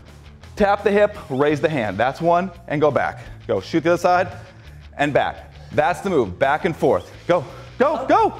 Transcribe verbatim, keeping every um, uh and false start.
Tap the hip, raise the hand. That's one, and go back. Go, shoot the other side, and back. That's the move, back and forth. Go, go, go!